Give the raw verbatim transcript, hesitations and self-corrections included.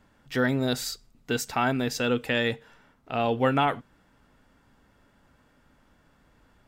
During this this time, they said, okay, uh, we're not